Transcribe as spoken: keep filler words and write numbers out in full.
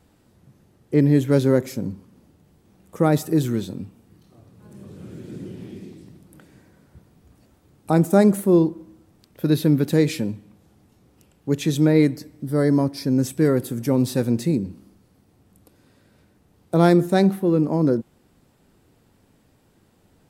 in his resurrection. Christ is risen. I'm thankful for this invitation, which is made very much in the spirit of John seventeen. And I am thankful and honored